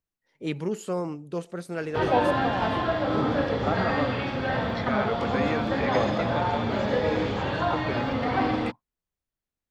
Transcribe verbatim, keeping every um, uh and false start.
Y Bruce son dos personalidades distintas. Claro, pues ahí el, el, el, el, el, el, el, el,